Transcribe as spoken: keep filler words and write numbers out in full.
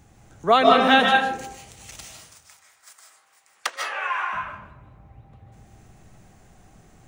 Rhineland hatches.